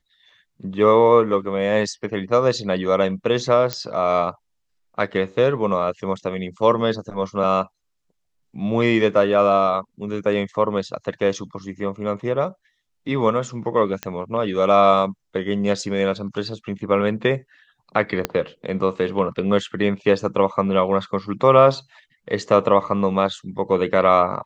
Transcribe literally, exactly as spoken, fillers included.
Yo lo que me he especializado es en ayudar a empresas a, a crecer. Bueno, hacemos también informes, hacemos una muy detallada, un detallado informes acerca de su posición financiera. Y bueno, es un poco lo que hacemos, ¿no? Ayudar a pequeñas y medianas empresas principalmente a crecer. Entonces, bueno, tengo experiencia, he estado trabajando en algunas consultoras, he estado trabajando más un poco de cara